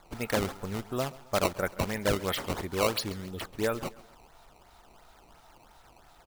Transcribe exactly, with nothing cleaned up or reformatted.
Tècnica disponible per al tractament d'aigües residuals i industrials